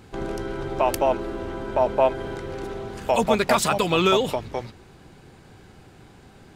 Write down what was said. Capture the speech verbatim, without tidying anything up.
Pam, pam, pam, pam. Open de kassa, domme lul.